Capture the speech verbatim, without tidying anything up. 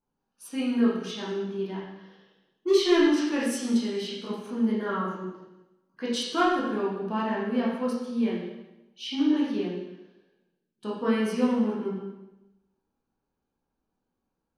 să-i înnăbușe amintirea. Nici remușcări sincere și profunde n-a avut, căci toată preocuparea lui a fost el și numai el. Tocmai în ziua mormântării